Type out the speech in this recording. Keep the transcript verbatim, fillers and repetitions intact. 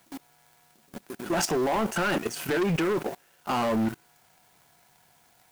It lasts a long time. It's very durable. Um,